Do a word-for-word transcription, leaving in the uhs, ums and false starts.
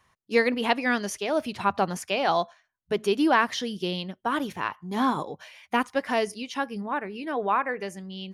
You're going to be heavier on the scale if you topped on the scale, but did you actually gain body fat? No. That's because you chugging water, you know, water doesn't mean